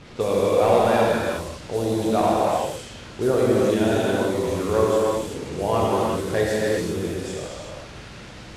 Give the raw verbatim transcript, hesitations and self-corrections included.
The Alabama only use dollars. We don't use yen, we don't use euros. One, we're pacing